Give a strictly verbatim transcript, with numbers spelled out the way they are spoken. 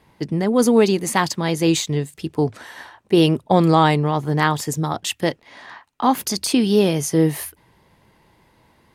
And there was already this atomization of people being online rather than out as much. But after two years of